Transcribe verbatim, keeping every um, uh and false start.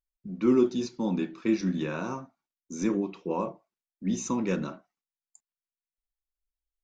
deux lotissement des Prés Julliard, zéro trois, huit cents Gannat